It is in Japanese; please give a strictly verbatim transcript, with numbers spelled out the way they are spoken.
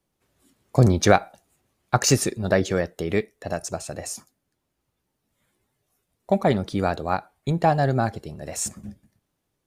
こんにちは。アクシスの代表をやっている多田翼です。今回のキーワードはインターナルマーケティングです。